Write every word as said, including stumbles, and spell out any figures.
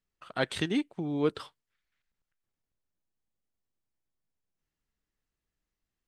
Acrylique ou autre?